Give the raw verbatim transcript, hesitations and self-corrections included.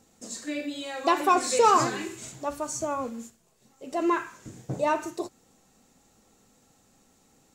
Dus ik weet niet uh, dat was Sam. Dat was Sam. Ik heb maar... Je had het toch...